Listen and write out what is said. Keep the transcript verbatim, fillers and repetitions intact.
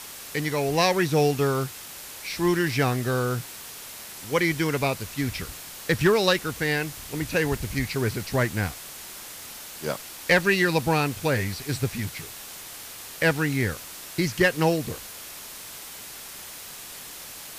and you go, well, Lowry's older, Schroeder's younger. What are you doing about the future? If you're a Laker fan, let me tell you what the future is. It's right now. Yeah. Every year LeBron plays is the future. Every year. He's getting older.